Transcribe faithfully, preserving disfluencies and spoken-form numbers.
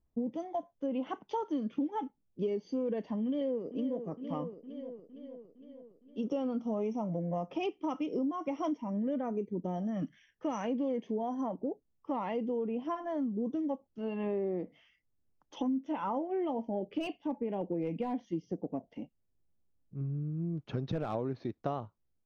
모든 것들이 합쳐진 종합 예술의 장르인 것 같아. 이제는 더 이상 뭔가 케이팝이 음악의 한 장르라기보다는 그 아이돌을 좋아하고 그 아이돌이 하는 모든 것들을 전체 아울러서 케이팝이라고 얘기할 수 있을 것 같아. 음, 전체를 아울릴 수 있다.